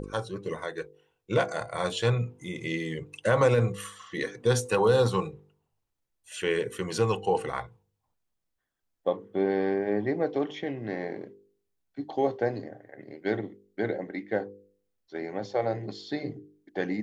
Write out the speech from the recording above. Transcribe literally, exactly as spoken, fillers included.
الاتحاد السوفيتي ولا حاجه، لا، عشان ي- ي- املا في احداث توازن في في ميزان القوى في العالم. طب آه، ليه ما تقولش إن في قوة تانية يعني غير غير أمريكا، زي مثلا الصين بتليد